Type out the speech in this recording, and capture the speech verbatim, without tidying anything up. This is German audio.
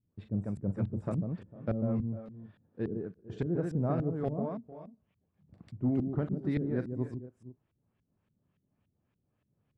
Ganz, ganz, ganz interessant. Ähm, äh, stell dir das Szenario vor, du könntest dir jetzt so